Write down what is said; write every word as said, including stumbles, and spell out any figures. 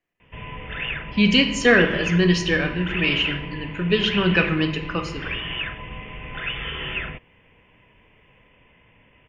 He did serve as Minister of Information in the Provisional Government of Kosovo.